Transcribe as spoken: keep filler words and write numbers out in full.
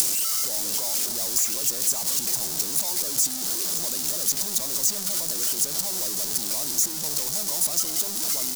旺角有示威者集結同警方對峙。咁我哋而家嚟接通咗美國之音香港台嘅記者湯慧雲電話連線報道香港反送中運